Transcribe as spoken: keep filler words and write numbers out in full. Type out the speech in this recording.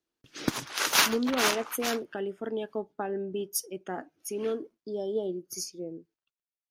Mundu Aberatsean Kaliforniako Palm Beach eta Zinon ia-ia iritsi ziren.